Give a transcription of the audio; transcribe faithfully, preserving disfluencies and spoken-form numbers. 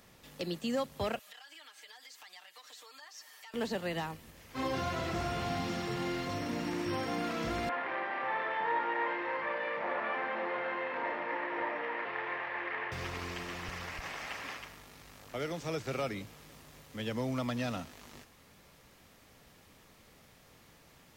Emitido por Radio Nacional de España. Recoge sus ondas Carlos Herrera. Javier González Ferrari me llamó una mañana